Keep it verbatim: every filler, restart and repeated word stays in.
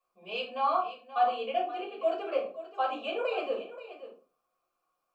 மேக்னா, அதை என்னிடம் திருப்பி கொடுத்து விடு. அது என்னுடையது.